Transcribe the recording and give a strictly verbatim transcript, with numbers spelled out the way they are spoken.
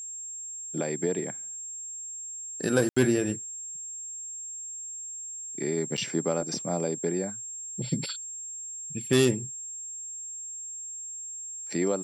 ليبيريا. ايه ليبيريا دي؟ ايه، مش في بلد اسمها ليبيريا؟ دي فين؟ في ولا